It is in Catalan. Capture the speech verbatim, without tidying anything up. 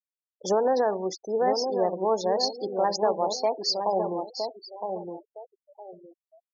Zones arbustives i herboses i clars de bosc secs o humits.